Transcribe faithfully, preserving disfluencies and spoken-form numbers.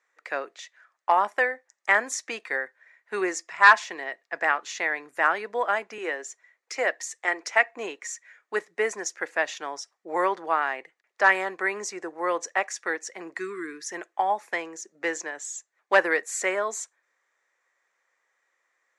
coach, author, and speaker who is passionate about sharing valuable ideas, tips, and techniques with business professionals worldwide. Diane brings you the world's experts and gurus in all things business, whether it's sales,